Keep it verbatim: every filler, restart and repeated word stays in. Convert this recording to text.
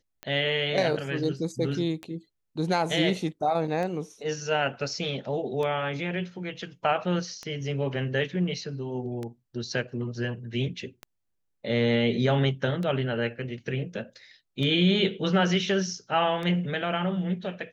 é, É, os através foguetes dos, eu sei dos que, que dos nazistas é, e tal, né? Nos... exato, assim, o, o- a engenharia de foguete estava se desenvolvendo desde o início do, do século vinte, é, e aumentando ali na década de trinta. E os nazistas aumen- melhoraram muito a